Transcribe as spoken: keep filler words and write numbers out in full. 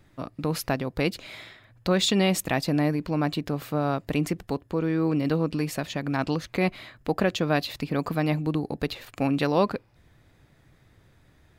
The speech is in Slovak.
dostať opäť. To ešte nie je stratené, diplomati to v princípe podporujú, nedohodli sa však na dĺžke. Pokračovať v tých rokovaniach budú opäť v pondelok.